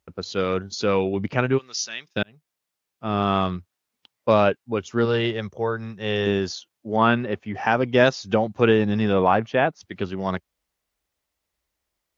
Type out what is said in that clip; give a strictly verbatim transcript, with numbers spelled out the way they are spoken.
episode. So we'll be kind of doing the same thing. Um, but what's really important is, one, if you have a guest, don't put it in any of the live chats because we want to